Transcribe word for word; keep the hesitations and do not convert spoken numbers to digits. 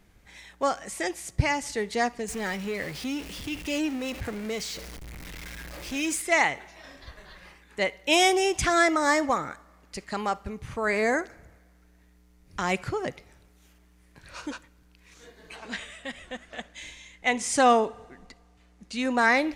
Well, since Pastor Jeff is not here, he, he gave me permission. He said that any time I want to come up in prayer, I could. And so, do you mind